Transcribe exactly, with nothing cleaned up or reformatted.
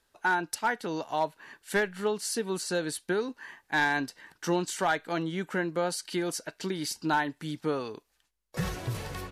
and title of Federal Civil Service Bill, and drone strike on Ukraine bus kills at least nine people.